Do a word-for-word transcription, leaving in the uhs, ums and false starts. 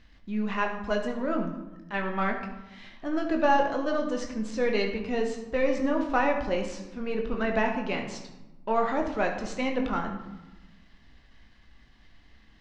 "You have a pleasant room," I remark, and look about a little disconcerted because there is no fireplace for me to put my back against, or hearthrug to stand upon.